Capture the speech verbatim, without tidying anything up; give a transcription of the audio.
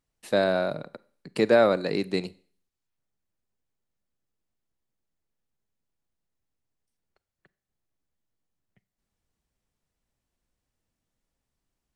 فكده ولا ايه الدنيا؟